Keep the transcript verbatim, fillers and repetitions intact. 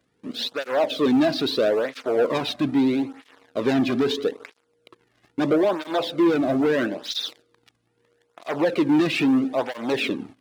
that are absolutely necessary for us to be evangelistic. Number one, there must be an awareness, a recognition of our mission.